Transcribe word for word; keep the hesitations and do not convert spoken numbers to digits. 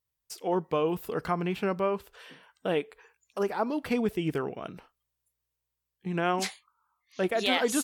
or both, or a combination of both. Like, like I'm okay with either one. You know? Like, I, yes. just, I